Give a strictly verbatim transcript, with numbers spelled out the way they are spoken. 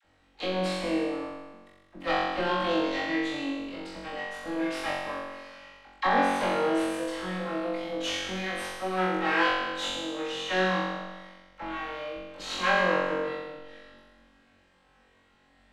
into the building energy into the next lunar cycle. Also, this is a time where you can transform that which you were shown by the shadow of the moon